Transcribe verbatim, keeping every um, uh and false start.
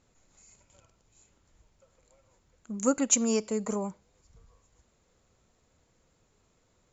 выключи мне эту игру